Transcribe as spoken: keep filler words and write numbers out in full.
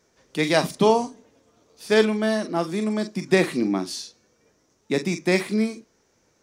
Και γι' αυτό θέλουμε να δίνουμε την τέχνη μας. Γιατί η τέχνη